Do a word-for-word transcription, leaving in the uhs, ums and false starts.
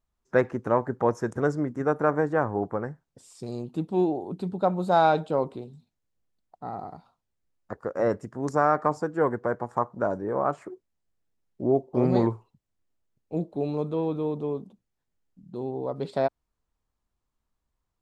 espectral que pode ser transmitido através da roupa, né? Sim, tipo, tipo cabuzar jockey. Ah, A ca- É, tipo usar a calça de jogo para ir pra faculdade. Eu acho o homem, cúmulo. o cúmulo do, do, do, do abestalhamento.